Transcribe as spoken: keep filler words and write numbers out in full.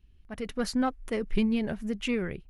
But it was not the opinion of the jury.